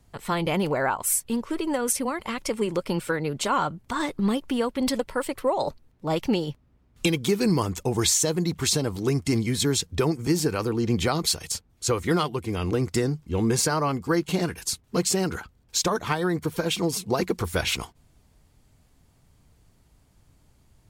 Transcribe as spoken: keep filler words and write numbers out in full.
find anywhere else, including those who aren't actively looking for a new job, but might be open to the perfect role, like me. In a given month, over seventy percent of LinkedIn users don't visit other leading job sites. So if you're not looking on LinkedIn, you'll miss out on great candidates, like Sandra. Start hiring professionals like a professional.